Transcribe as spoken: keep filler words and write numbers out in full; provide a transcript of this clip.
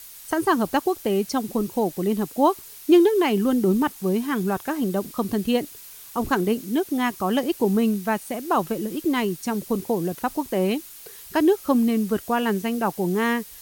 sẵn sàng hợp tác quốc tế trong khuôn khổ của Liên Hợp Quốc, nhưng nước này luôn đối mặt với hàng loạt các hành động không thân thiện. Ông khẳng định nước Nga có lợi ích của mình và sẽ bảo vệ lợi ích này trong khuôn khổ luật pháp quốc tế. Các nước không nên vượt qua làn ranh đỏ của Nga,